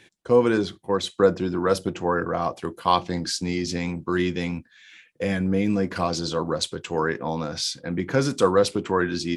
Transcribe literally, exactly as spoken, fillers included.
COVID is, of course, spread through the respiratory route, through coughing, sneezing, breathing, and mainly causes a respiratory illness. And because it's a respiratory disease,